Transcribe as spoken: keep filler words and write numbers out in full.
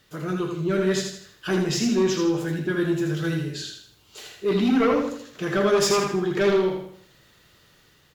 Fernando Quiñones, Jaime Siles o Felipe Benítez Reyes. El libro, que acaba de ser publicado